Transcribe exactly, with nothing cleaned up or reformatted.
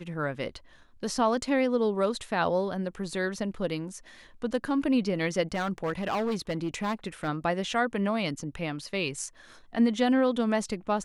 her of it, the solitary little roast fowl and the preserves and puddings, but the company dinners at Downport had always been detracted from by the sharp annoyance in Pam's face, and the general domestic bustle